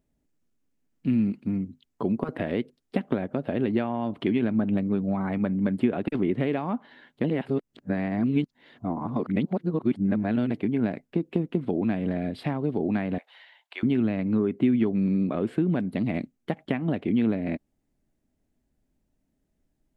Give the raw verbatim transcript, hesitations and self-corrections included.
Ừ, ừ, cũng có thể, chắc là có thể là do kiểu như là mình là người ngoài, mình mình chưa ở cái vị thế đó, cho nên là tôi là nghĩ họ họ đánh mất cái quyết định là mà lên là kiểu như là cái cái cái vụ này là sao, cái vụ này là kiểu như là người tiêu dùng ở xứ mình chẳng hạn, chắc chắn là kiểu như là